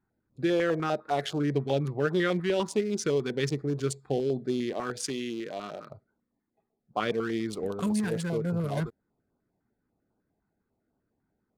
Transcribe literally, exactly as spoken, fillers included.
they're not actually the ones working on V L C, so they basically just pull the R C uh, binaries or oh, the yeah, source no, code no, from no, no.